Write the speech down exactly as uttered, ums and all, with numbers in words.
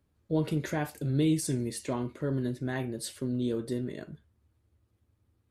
One can craft amazingly strong permanent magnets from neodymium.